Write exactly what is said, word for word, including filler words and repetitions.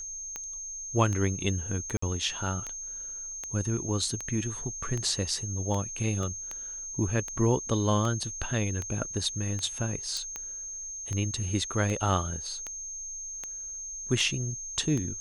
wondering in her girlish heart whether it was the beautiful princess in the white gown who had brought the lines of pain about this man's face and into his grey eyes. Wishing, too,